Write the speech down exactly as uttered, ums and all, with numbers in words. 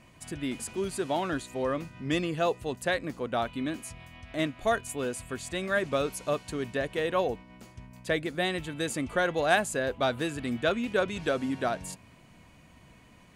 to the exclusive owners forum, many helpful technical documents, and parts lists for Stingray boats up to a decade old. Take advantage of this incredible asset by visiting w w w dot